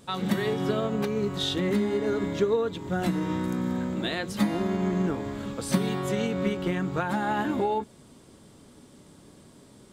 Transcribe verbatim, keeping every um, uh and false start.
I'm raised underneath the shade of a Georgia pine. That's home, you know, a sweet tea, pecan pie. Oh.